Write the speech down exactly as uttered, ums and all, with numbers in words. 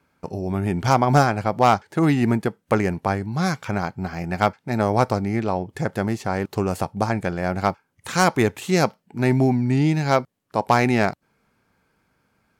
โอ้มันเห็นภาพมากๆนะครับว่าเทคโนโลยีมันจะเปลี่ยนไปมากขนาดไหนนะครับแน่นอนว่าตอนนี้เราแทบจะไม่ใช้โทรศัพท์บ้านกันแล้วนะครับถ้าเปรียบเทียบในมุมนี้นะครับต่อไปเนี่ย